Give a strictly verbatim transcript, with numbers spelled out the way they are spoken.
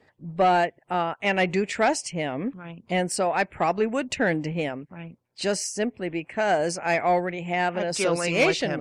but, uh, and I do trust him. Right. And so I probably would turn to him. Right. Just simply because I already have an association with him.